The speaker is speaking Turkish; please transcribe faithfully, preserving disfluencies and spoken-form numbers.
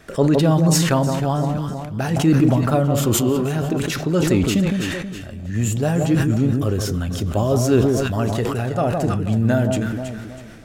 alacağımız şampuan, belki de bir makarna sosu veya da bir çikolata için yüzlerce ürün arasındaki bazı marketlerde artık binlerce